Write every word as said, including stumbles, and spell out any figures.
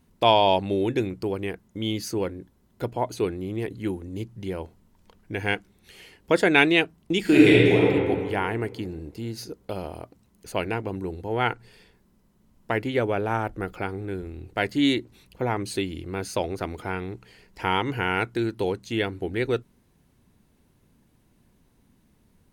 ต่อหมูหนึ่งตัวเนี่ยมีส่วนกระเพาะส่วนนี้เนี่ยอยู่นิดเดียวนะฮะเพราะฉะนั้นเนี่ยนี่คือเหตุผลที่ผมย้ายมากินที่ซอยนาคบำรุงเพราะว่าไปที่เยาวราชมาครั้งหนึ่งไปที่พระรามสี่มาสองสามครั้งถามหาตือโตเจียมผมเรียกว่า